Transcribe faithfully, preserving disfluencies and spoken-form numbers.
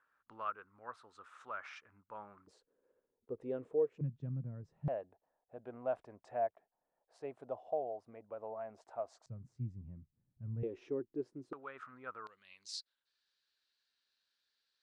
blood and morsels of flesh and bones. But the unfortunate Jemadar's head had been left intact, save for the holes made by the lion's tusks on seizing him, and lay a short distance away from the other remains.